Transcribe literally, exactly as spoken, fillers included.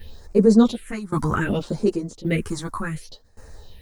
It was not a favourable hour for Higgins to make his request.